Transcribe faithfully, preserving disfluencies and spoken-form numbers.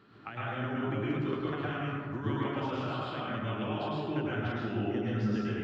I have no beef with Cook County, grew up on the south side of the law school and high school in the city.